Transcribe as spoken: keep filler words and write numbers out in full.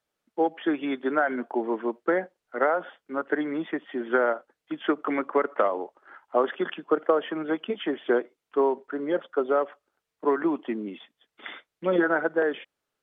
обсяги і динаміку ВВП раз на три місяці за підсумками кварталу. А оскільки квартал ще не закінчився, то прем'єр сказав про лютий місяць. Ну, я нагадаю, що